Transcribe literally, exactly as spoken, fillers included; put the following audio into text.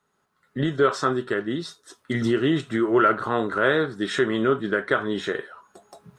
Leader syndicaliste, il dirige du au la grande grève des cheminots du Dakar-Niger.